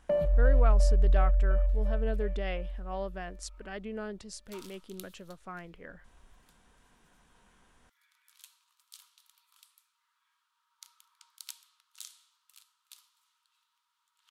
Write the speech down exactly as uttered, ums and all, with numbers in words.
Very well, said the doctor. We'll have another day, at all events, but I do not anticipate making much of a find here.